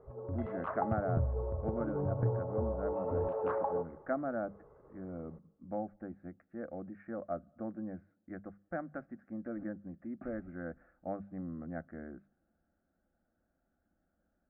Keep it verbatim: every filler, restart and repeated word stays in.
Buď kamarát, hovorili napríklad veľmi zaujímavé historické, že kamarát e, bol v tej sekte, odišiel a dodnes je to fantasticky inteligentný týpek, že on s ním nejaké